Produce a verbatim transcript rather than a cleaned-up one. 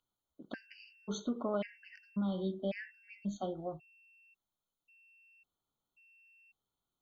Gustuko erantzuna egitea komeni zaigu.